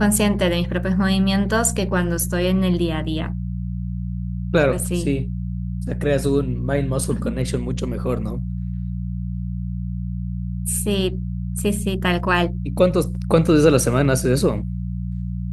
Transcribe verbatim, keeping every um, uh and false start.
consciente de mis propios movimientos que cuando estoy en el día a día. Pues Claro, sí. sí. O sea, creas un mind-muscle connection mucho mejor, ¿no? Sí, sí, sí, tal cual. ¿Y cuántos, cuántos días a la semana haces eso?